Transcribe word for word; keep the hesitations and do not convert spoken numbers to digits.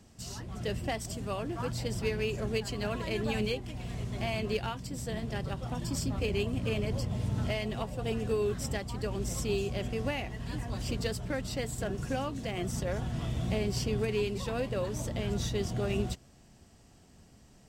The festival, which is very original and unique, and the artisans that are participating in it and offering goods that you don't see everywhere. She just purchased some clog dancer, and she really enjoyed those, and she's going to